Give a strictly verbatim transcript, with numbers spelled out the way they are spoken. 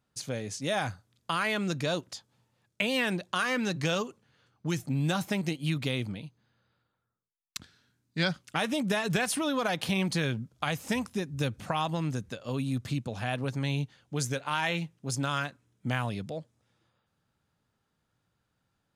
his face. Yeah, I am the goat. And I am the goat with nothing that you gave me. Yeah. I think that that's really what I came to. I think that the problem that the O U people had with me was that I was not malleable.